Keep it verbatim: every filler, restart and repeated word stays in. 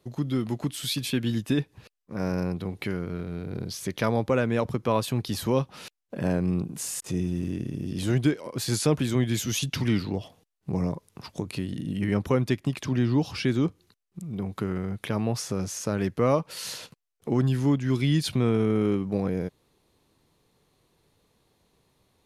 beaucoup de, beaucoup de soucis de fiabilité. Euh, donc, euh, c'est clairement pas la meilleure préparation qui soit. Euh, c'est... Ils ont eu des... c'est simple, ils ont eu des soucis tous les jours. Voilà. Je crois qu'il y a eu un problème technique tous les jours chez eux. Donc, euh, clairement, ça, ça allait pas. Au niveau du rythme, euh, bon. Euh...